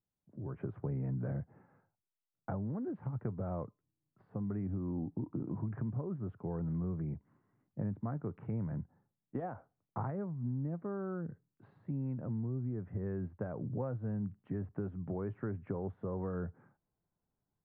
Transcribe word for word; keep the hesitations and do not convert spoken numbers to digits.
works its way in there. I want to talk about somebody who who composed the score in the movie, and it's Michael Kamen. Yeah. I have never seen a movie of his that wasn't just this boisterous Joel Silver